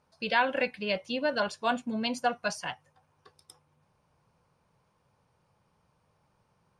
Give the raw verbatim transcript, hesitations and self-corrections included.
Espiral recreativa dels bons moments del passat.